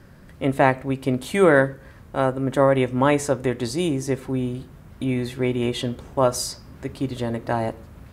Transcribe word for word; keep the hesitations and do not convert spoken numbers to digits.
In fact, we can cure uh, the majority of mice of their disease if we use radiation plus the ketogenic diet.